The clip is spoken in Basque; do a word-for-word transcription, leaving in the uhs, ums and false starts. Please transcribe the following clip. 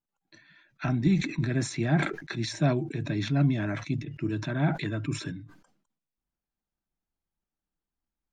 Handik greziar, kristau eta islamiar arkitekturetara hedatu zen.